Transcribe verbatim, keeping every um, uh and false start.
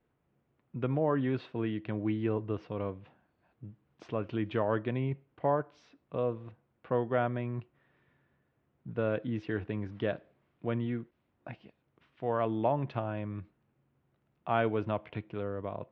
the more usefully you can wield the sort of slightly jargony parts of programming, the easier things get. When you, like, for a long time, I was not particular about